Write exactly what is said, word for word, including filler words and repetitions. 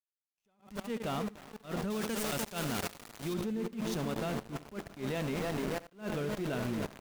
शाखेचे काम अर्धवटच असताना योजनेची क्षमता दुप्पट केल्याने त्याला गळती लागली.